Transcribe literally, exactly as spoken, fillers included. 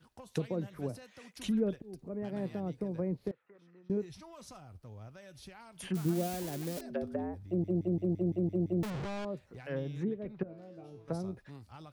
t'as pas le choix. Kyoto, première intention, vingt-septième minute. Tu dois la mettre dedans ou, ou, ou, ou, ou, ou, ou passe euh, directement dans le centre.